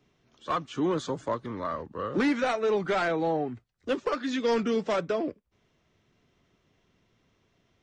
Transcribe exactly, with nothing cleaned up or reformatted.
Stop chewing so fucking loud, bro. Leave that little guy alone. The fuck is you gonna do if I don't?